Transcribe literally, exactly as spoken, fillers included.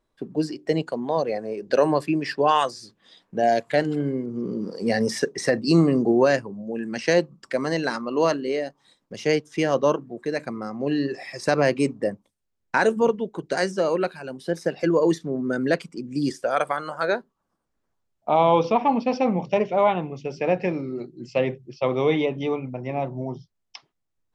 في الجزء التاني كان نار، يعني الدراما فيه مش وعظ، ده كان يعني س- صادقين من جواهم. والمشاهد كمان اللي عملوها اللي هي مشاهد فيها ضرب وكده كان معمول حسابها جدا. عارف برضو كنت عايز اقول لك على مسلسل حلو قوي اسمه مملكة ابليس، تعرف عنه حاجة؟ اه وصراحة مسلسل مختلف قوي عن المسلسلات ال- السيد- السوداوية دي والمليانة رموز.